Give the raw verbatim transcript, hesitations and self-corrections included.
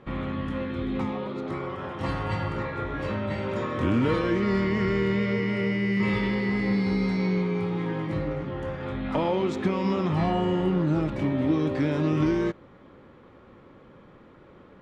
ਲਈ always coming home after work and live.